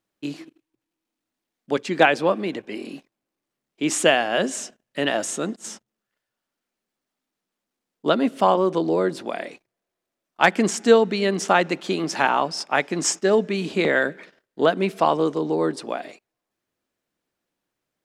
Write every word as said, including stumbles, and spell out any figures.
what you guys want me to be. He says, in essence, let me follow the Lord's way. I can still be inside the king's house. I can still be here. Let me follow the Lord's way.